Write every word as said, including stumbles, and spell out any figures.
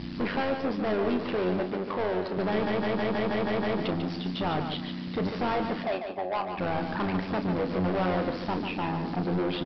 We felt as though we three had been called to the very agents to judge, to decide the fate of a wanderer coming suddenly from a world of sunshine and illusion.